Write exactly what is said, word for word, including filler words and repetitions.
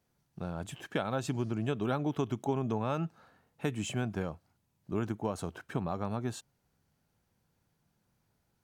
네, 아직 투표 안 하신 분들은요. 노래 한 곡 더 듣고 오는 동안 해주시면 돼요. 노래 듣고 와서 투표 마감하겠습니다.